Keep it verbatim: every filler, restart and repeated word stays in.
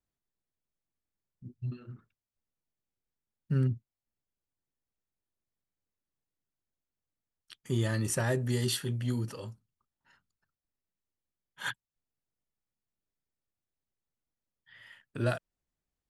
مم. مم. يعني ساعات بيعيش في البيوت اه. لا